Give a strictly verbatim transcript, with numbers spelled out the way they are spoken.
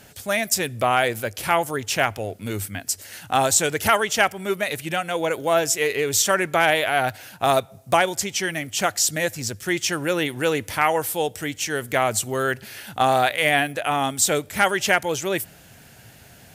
planted by the Calvary Chapel movement. Uh, so the Calvary Chapel movement, if you don't know what it was, it, it was started by a, a Bible teacher named Chuck Smith. He's a preacher, really, really powerful preacher of God's word. Uh, and um, so Calvary Chapel is really